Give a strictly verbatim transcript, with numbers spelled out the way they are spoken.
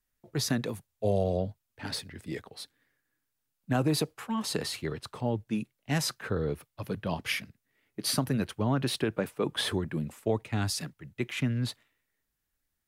percent of all passenger vehicles. Now, there's a process here. It's called the S-curve of adoption. It's something that's well understood by folks who are doing forecasts and predictions.